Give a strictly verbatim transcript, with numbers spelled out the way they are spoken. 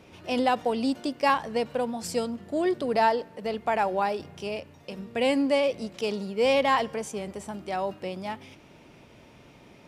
en la política de promoción cultural del Paraguay que emprende y que lidera el presidente Santiago Peña.